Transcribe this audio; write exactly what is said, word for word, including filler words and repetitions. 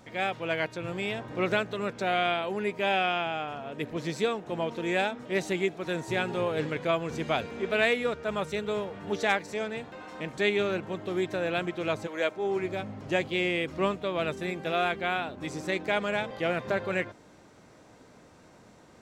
Acá por la gastronomía, por lo tanto nuestra única disposición como autoridad es seguir potenciando el mercado municipal y para ello estamos haciendo muchas acciones, entre ellos desde el punto de vista del ámbito de la seguridad pública, ya que pronto van a ser instaladas acá dieciséis cámaras que van a estar conectadas.